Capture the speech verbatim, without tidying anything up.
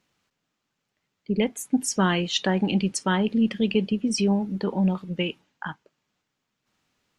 Die letzten zwei steigen in die zweigliedrige Division d'Honneur B ab.